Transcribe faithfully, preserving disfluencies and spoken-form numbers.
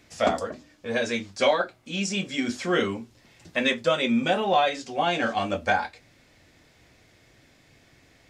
fabric. It has a dark, easy view through, and they've done a metallized liner on the back.